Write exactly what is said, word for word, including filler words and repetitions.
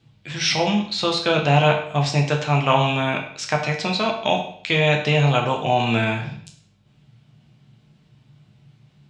Hur som så ska det här avsnittet handla om eh, skattejakt som så, och eh, det handlar då om eh,